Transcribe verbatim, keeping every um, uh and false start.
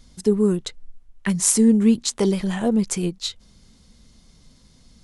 the wood, and soon reached the little hermitage.